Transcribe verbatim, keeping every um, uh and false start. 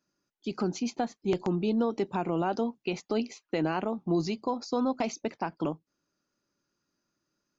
Ĝi konsistas je kombino de parolado, gestoj, scenaro, muziko, sono kaj spektaklo.